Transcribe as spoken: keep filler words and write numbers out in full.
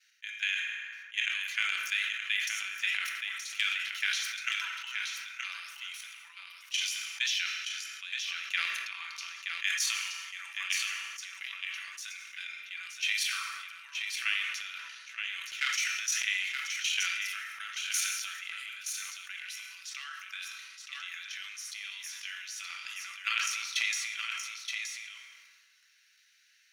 And then, you know, kind of they they kind of they have to work together to catch the number one, catch the number one thief in the world, which is the bishop, which is the bishop, Gal Gadot, and so you know, Ryan Johnson, Ryan Johnson, and you know, Chaser, or Chaser trying to trying to capture this haze, which is very reminiscent of the Aegis and the Raiders of the Lost Ark. That Indiana Jones steals. There's uh, you know, Nazis chasing, Nazis chasing him.